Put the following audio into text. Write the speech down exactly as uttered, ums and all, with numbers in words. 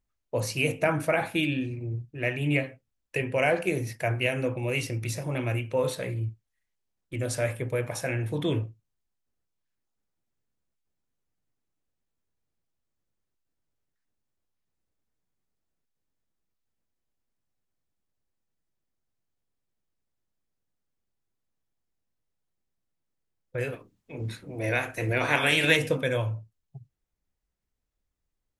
o si es tan frágil la línea temporal que es cambiando, como dicen, pisas una mariposa y, y no sabes qué puede pasar en el futuro. Pero, uf, me vas, te, me vas a reír de esto, pero